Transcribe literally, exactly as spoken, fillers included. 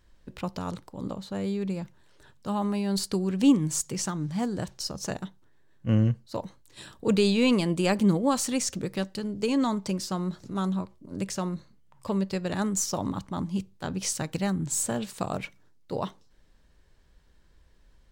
vi pratar alkohol då, så är ju det, då har man ju en stor vinst i samhället så att säga. Mm. Så. Och det är ju ingen diagnos riskbruk, det är någonting som man har liksom kommit överens om att man hittar vissa gränser för då.